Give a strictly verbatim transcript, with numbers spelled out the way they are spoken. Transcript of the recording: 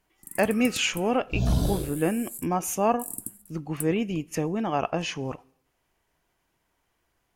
armi d Cur i iqublen Maṣer deg ubrid yettawin ɣer Acur.